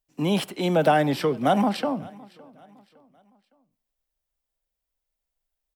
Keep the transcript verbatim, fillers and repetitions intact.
Nicht immer deine Schuld, manchmal schon.